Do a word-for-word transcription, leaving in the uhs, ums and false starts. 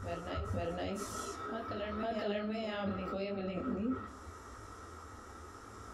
Very nice very nice. हर colour में हर colour में आपको ये मिलेंगी।